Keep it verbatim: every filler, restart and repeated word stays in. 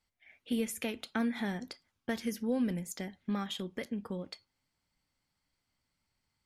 He escaped unhurt, but his War Minister, Marshal Bittencourt.